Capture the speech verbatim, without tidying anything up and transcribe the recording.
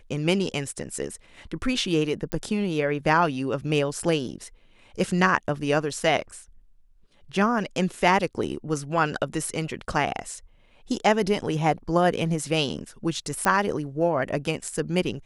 in many instances, depreciated the pecuniary value of male slaves, if not of the other sex. John emphatically was one of this injured class. He evidently had blood in his veins, which decidedly warred against submitting